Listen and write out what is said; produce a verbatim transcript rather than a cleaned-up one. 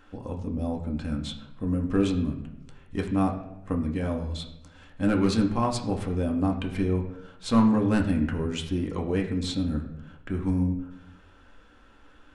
of the malcontents from imprisonment, if not from the gallows, and it was impossible for them not to feel some relenting towards the awakened sinner to whom